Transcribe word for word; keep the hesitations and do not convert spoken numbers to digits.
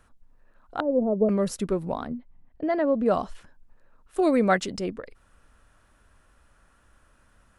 I will have one more stoup of wine, and then I will be off, for we march at daybreak."